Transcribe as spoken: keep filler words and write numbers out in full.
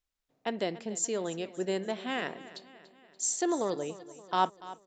and then concealing it within the hand. Similarly, objects